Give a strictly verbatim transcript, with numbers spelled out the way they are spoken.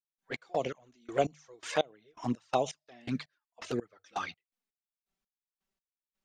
recorded on the Renfrew Ferry on the south bank of the River Clyde.